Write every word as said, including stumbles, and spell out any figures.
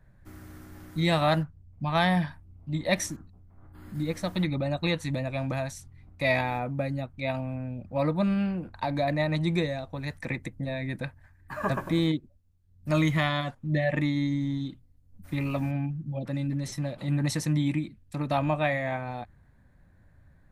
Iya kan? Makanya di X di X aku juga banyak lihat sih, banyak yang bahas, kayak banyak yang, walaupun agak aneh-aneh juga ya aku lihat kritiknya gitu. Tapi ngelihat dari film buatan Indonesia Indonesia sendiri, terutama kayak